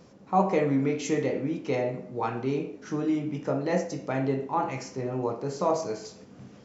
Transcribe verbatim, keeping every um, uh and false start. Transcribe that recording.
How can we make sure that we can, one day, truly become less dependent on external water sources?